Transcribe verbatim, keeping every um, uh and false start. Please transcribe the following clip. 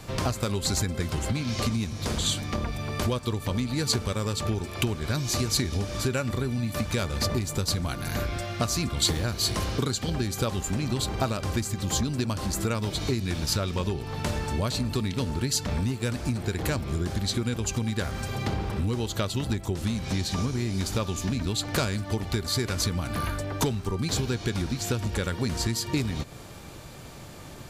hasta los sesenta y dos mil quinientos. Cuatro familias separadas por tolerancia cero serán reunificadas esta semana. Así no se hace. Responde Estados Unidos a la destitución de magistrados en El Salvador. Washington y Londres niegan intercambio de prisioneros con Irán. Nuevos casos de COVID diecinueve en Estados Unidos caen por tercera semana. Compromiso de periodistas nicaragüenses en el